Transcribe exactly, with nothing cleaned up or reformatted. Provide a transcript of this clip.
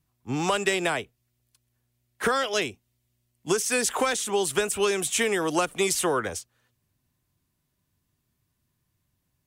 Monday night. Currently, listed as questionable is Vince Williams Junior with left knee soreness.